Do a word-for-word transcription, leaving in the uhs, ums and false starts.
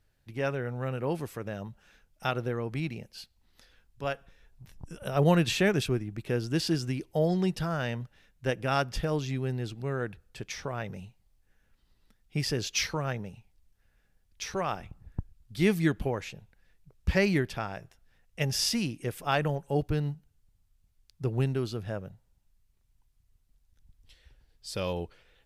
together and run it over for them out of their obedience. But I wanted to share this with you because this is the only time that God tells you in his word to try me. He says, try me. Try. Give your portion. Pay your tithe. And see if I don't open the windows of heaven. So